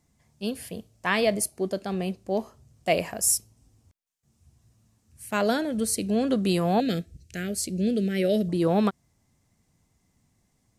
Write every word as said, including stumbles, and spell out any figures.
Enfim, tá? E a disputa também por terras. Falando do segundo bioma, tá? O segundo maior bioma,